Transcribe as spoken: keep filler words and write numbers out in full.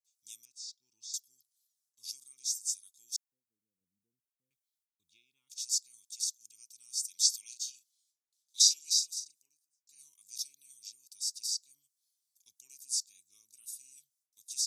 Německu, Rusku, o žurnalistice rakouské, o dějinách českého tisku v devatenáctém století, o souvislosti politického a veřejného života s tiskem, o politické geografii, o tisku